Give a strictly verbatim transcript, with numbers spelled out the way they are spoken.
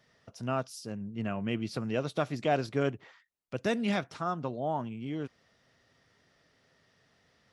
It's nuts. And, you know, maybe some of the other stuff he's got is good. But then you have Tom DeLonge years